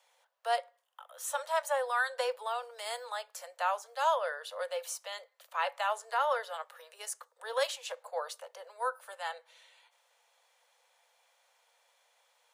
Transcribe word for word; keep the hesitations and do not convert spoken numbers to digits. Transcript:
But sometimes I learned they've loaned men like ten thousand dollars, or they've spent five thousand dollars on a previous relationship course that didn't work for them.